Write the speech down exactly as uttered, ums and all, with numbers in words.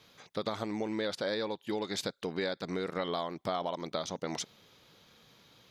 Totahan mun mielestä ei ollut julkistettu vielä, että Myrrellä on päävalmentajasopimus